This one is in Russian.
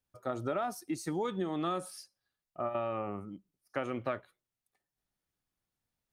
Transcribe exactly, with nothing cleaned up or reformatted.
каждый раз. И сегодня у нас, скажем так,